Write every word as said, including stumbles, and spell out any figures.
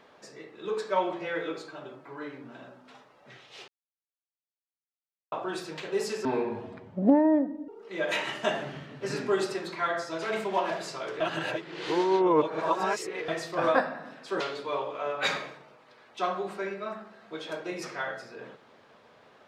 It looks gold here, it looks kind of green there. Bruce Timm, this is yeah, this is Bruce Timm's character design. It's only for one episode. It's for uh, it's for as well. Um, Jungle Fever, which had these characters in.